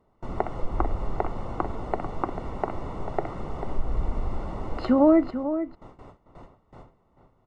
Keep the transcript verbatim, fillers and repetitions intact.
George, George.